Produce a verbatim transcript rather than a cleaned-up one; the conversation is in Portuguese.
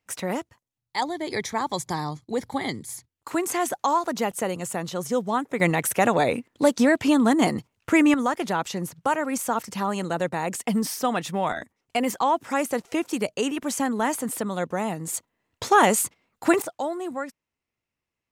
Trip? Elevate your travel style with Quince. Quince has all the jet-setting essentials you'll want for your next getaway, like European linen, premium luggage options, buttery soft Italian leather bags, and so much more. And is all priced at fifty to eighty percent less than similar brands. Plus, Quince only works